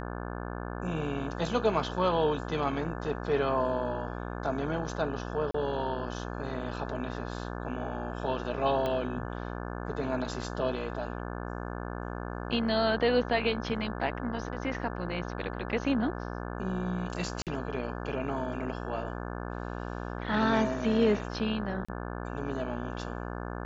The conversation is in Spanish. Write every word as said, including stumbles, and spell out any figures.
Mm, es lo que más juego últimamente, pero también me gustan los juegos eh, japoneses, como juegos de rol, que tengan así historia y tal. ¿Y no te gusta Genshin Impact? No sé si es japonés, pero creo que sí, ¿no? Mm, es chino, creo, pero no, no lo he jugado. No Ah, sí, es me, chino. no me llama mucho.